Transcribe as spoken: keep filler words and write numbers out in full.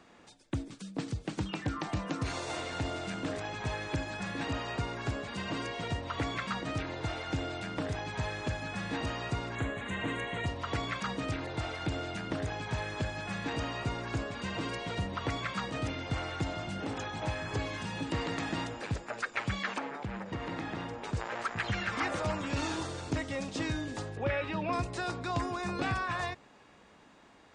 Choose where you want to go in life.